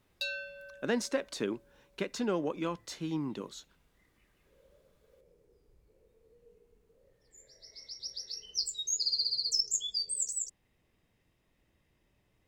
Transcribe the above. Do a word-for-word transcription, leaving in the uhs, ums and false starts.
And then step two, get to know what your team does.